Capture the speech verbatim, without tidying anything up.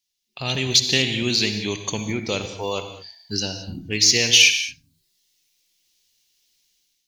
Are you still using your computer for the research?